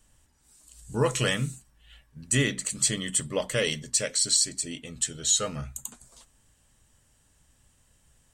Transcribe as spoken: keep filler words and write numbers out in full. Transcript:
Brooklyn did continue to blockade the Texas city into the summer.